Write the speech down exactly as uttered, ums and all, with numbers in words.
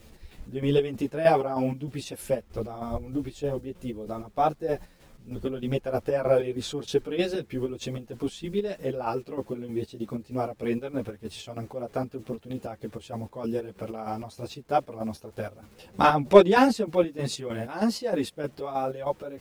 Il duemilaventitré avrà un duplice effetto, da un duplice obiettivo, da una parte quello di mettere a terra le risorse prese il più velocemente possibile e l'altro quello invece di continuare a prenderne, perché ci sono ancora tante opportunità che possiamo cogliere per la nostra città, per la nostra terra. Ma un po' di ansia e un po' di tensione. Ansia rispetto alle opere